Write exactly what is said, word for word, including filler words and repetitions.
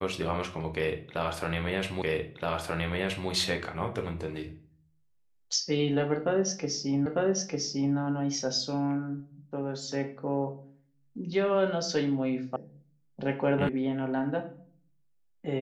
pues digamos como que la gastronomía es muy, que la gastronomía es muy seca, ¿no? Tengo entendido. Sí, la verdad es que sí, la verdad es que sí, no, no hay sazón, todo es seco. Yo no soy muy fan. Recuerdo Mm, que viví en Holanda